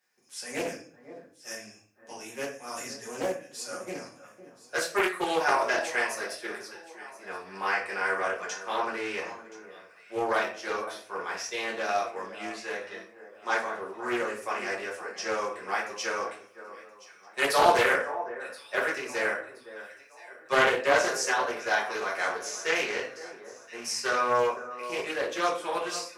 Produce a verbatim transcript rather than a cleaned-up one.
singing and, and believe it while he's doing it. So, you know. That's pretty cool how that translates too, because, you know, Mike and I write a bunch of comedy, and we'll write jokes for my stand-up or music, and Mike will have a really funny idea for a joke and write the joke. And it's all there. Everything's there. But it doesn't sound exactly like I would say it, and so I can't do that joke, so I'll just